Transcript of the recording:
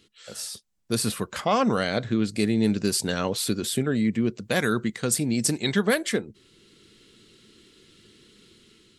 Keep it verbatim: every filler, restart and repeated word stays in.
Yes. This is for Conrad, who is getting into this now. So the sooner you do it, the better, because he needs an intervention.